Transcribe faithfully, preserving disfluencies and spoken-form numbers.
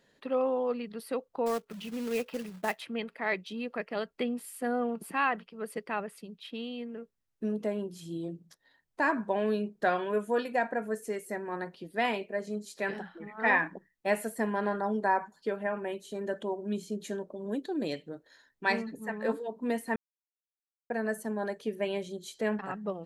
controle do seu corpo, diminuir aquele batimento cardíaco, aquela tensão, sabe, que você estava sentindo. Entendi. Tá bom, então. Eu vou ligar para você semana que vem para a gente tentar Aham. marcar. Essa semana não dá, porque eu realmente ainda estou me sentindo com muito medo. Mas essa- eu Uhum. vou começar para na semana que vem a gente Tá tentar. bom.